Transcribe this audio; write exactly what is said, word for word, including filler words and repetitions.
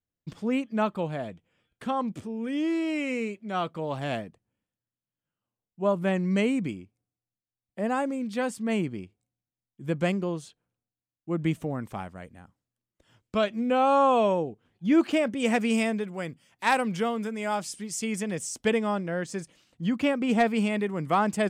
Complete knucklehead. Complete knucklehead. Well, then maybe, and I mean just maybe, the Bengals would be four and five right now. But no, you can't be heavy-handed when Adam Jones in the offseason is spitting on nurses. You can't be heavy-handed when Vontaze